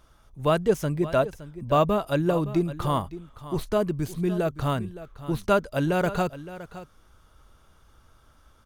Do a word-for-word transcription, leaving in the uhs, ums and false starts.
वाद्यसंगीतात Baba Allauddin Khan, Ustad Bismillah Khan, Ustad Allarakha